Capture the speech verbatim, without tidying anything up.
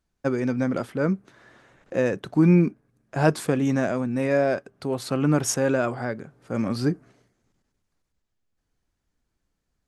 بقينا بنعمل افلام آه، تكون هادفة لينا او ان هي توصل لنا رسالة او حاجة، فاهم قصدي؟